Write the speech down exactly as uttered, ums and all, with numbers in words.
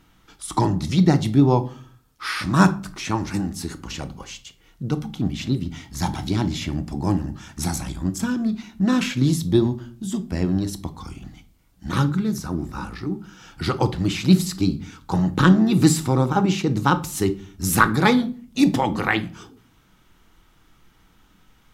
skąd widać było szmat książęcych posiadłości. Dopóki myśliwi zabawiali się pogonią za zającami, nasz lis był zupełnie spokojny. Nagle zauważył, że od myśliwskiej kompanii wysforowały się dwa psy. Zagraj i pograj.